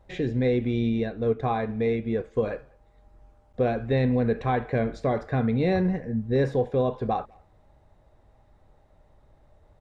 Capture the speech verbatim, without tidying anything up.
is maybe at low tide, maybe a foot. But then when the tide co- starts coming in, this will fill up to about